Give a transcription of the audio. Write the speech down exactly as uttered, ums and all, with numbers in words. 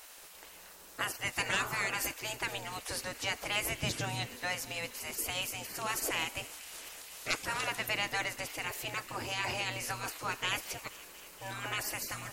Às dezenove horas e trinta minutos do dia treze de junho de dois mil e dezesseis, em sua sede, a Câmara de Vereadores de Serafina Corrêa realizou a sua décima nona sessão